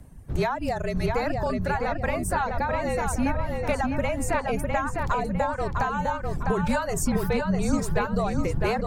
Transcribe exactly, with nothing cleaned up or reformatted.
Diaria arremeter contra la prensa, acaba de decir que la prensa está alborotada, volvió a decir fake news, dando a entender